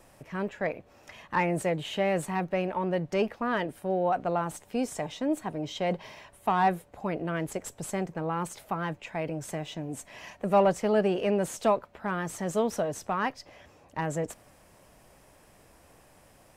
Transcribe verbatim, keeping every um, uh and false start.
the country. A N Z shares have been on the decline for the last few sessions, having shed five point nine six percent in the last five trading sessions. The volatility in the stock price has also spiked as it's